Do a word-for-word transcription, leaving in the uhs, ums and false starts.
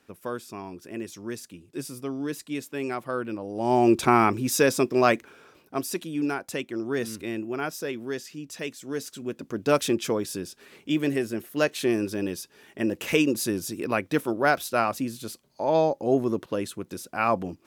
the first songs, and it's risky. This is the riskiest thing I've heard in a long time. He says something like, I'm sick of you not taking risk. Mm. And when I say risk, he takes risks with the production choices, even his inflections and his and the cadences, like different rap styles. He's just all over the place with this album.